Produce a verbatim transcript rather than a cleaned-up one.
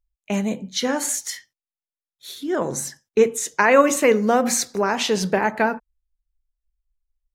and it just heals. It's, I always say love splashes back up.